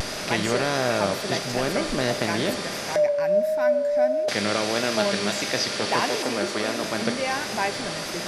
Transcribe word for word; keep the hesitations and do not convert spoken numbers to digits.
Que yo era pues, bueno, me defendía. Que no era buena en matemáticas y poco a poco me fui dando cuenta